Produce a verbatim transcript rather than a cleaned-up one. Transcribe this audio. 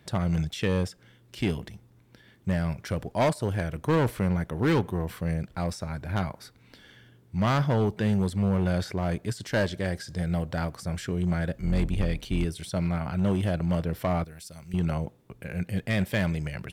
time in the chest, killed him. Now, Trouble also had a girlfriend, like a real girlfriend, outside the house. My whole thing was more or less like, it's a tragic accident, no doubt, because I'm sure he might have maybe had kids or something. I know he had a mother, father, or something, you know, and, and family members.